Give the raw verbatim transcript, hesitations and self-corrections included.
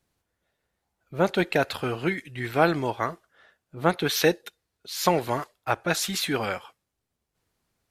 vingt-quatre rue du Val Morin, vingt-sept, cent vingt à Pacy-sur-Eure